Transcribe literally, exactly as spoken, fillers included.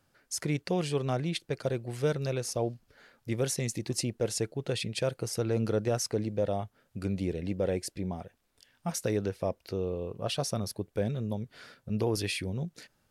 scriitori, jurnaliști pe care guvernele sau diverse instituții îi persecută și încearcă să le îngrădească libera gândire, libera exprimare. Asta e de fapt, așa s-a născut Pen în douăzeci și unu.